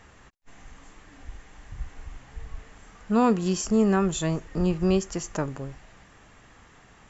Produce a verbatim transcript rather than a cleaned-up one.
ну объясни нам же не вместе с тобой